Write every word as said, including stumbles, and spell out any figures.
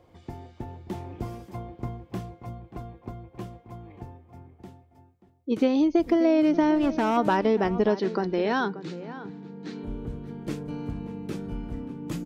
이제 흰색 클레이를 사용해서 말을 만들어 줄 건데요.